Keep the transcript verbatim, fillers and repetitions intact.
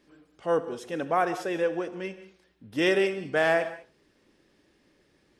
purpose. Can the body say that with me? Getting back